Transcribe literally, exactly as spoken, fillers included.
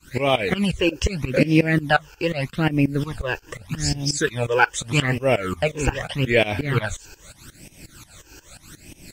Right. Anything tingle, then you end up, you know, climbing the woodwork. Um, Sitting on the laps of the yeah, row. Exactly. Yeah. yeah. Yes.